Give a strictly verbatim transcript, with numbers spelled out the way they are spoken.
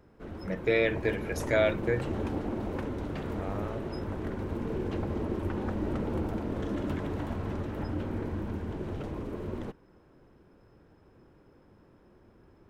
meterte, refrescarte. Ah.